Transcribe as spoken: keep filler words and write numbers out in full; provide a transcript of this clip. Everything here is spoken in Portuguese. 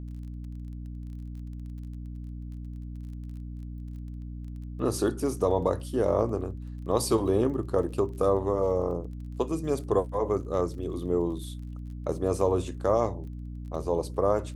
Na certeza, dá uma baqueada, né? Nossa, eu lembro, cara, que eu tava. Todas as minhas provas, as, mi- os meus, as minhas aulas de carro, as aulas práticas.